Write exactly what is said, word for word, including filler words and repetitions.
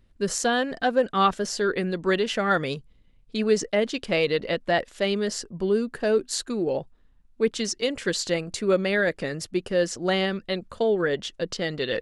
The son of an officer in the British Army, he was educated at that famous Blue Coat School, which is interesting to Americans because Lamb and Coleridge attended it.